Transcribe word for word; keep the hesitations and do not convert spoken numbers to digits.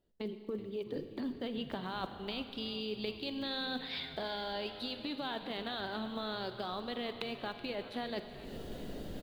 बिल्कुल, ये तो एकदम सही कहा आपने कि लेकिन अ, ये भी बात है ना हम गाँव में रहते हैं काफ़ी अच्छा लग